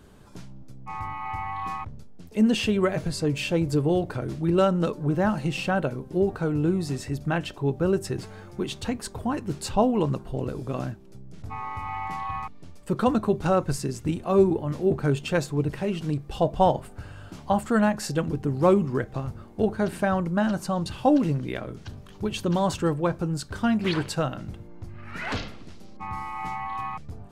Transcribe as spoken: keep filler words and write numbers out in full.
In the She-Ra episode Shades of Orko, we learn that without his shadow, Orko loses his magical abilities, which takes quite the toll on the poor little guy. For comical purposes, the O on Orko's chest would occasionally pop off. After an accident with the Road Ripper, Orko found Man-at-Arms holding the O, which the Master of Weapons kindly returned.